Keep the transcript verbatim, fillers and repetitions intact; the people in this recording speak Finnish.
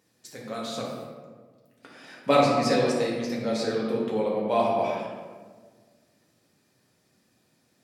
ihmisten kanssa, varsinkin sellaisten ihmisten kanssa, joilla tuntuu olevan vahva